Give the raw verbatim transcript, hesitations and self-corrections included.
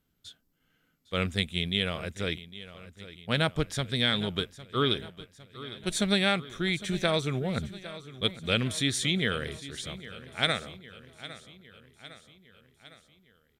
But I'm thinking, you know, it's like, why not put something on a little bit earlier? Put something on pre two thousand one. Let, let them see a senior race or something. I don't know.